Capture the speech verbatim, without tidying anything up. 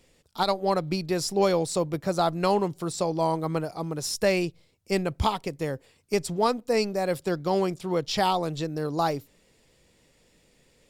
I don't want to be disloyal. So because I've known them for so long, I'm going to, I'm going to stay in the pocket there. It's one thing that if they're going through a challenge in their life,